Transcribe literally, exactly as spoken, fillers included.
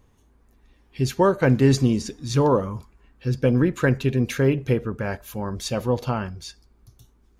His work on Disney's "Zorro" has been reprinted in trade paperback form several times.